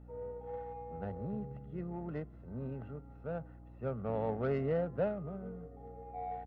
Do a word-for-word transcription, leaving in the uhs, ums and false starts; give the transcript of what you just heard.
На нитке улиц нижутся все новые дома.